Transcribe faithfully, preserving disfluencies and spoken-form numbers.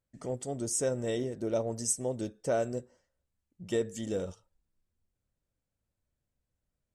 du canton de Cernay, de l'arrondissement de Thann-Guebwiller.